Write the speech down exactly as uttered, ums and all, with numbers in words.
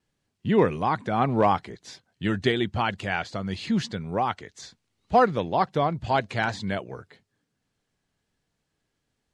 You are Locked On Rockets, your daily podcast on the Houston Rockets, part of the Locked On Podcast Network.